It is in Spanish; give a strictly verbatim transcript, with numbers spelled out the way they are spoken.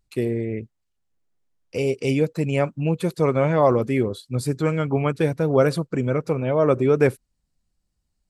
que eh, ellos tenían muchos torneos evaluativos. No sé si tú en algún momento ya a jugar esos primeros torneos evaluativos de